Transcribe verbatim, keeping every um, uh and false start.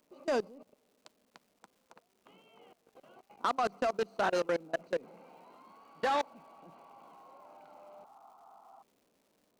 He knows it. I'm going to tell this side of the room that too. Don't,